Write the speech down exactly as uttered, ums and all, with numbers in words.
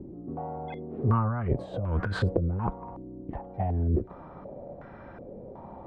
Alright, so this is the map, and